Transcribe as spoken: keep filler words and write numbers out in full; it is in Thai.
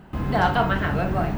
เดี๋ยวเรากลับมาหาบ่อยๆ